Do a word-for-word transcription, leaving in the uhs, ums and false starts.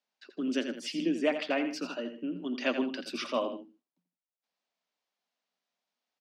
unsere Ziele sehr klein zu halten und herunterzuschrauben.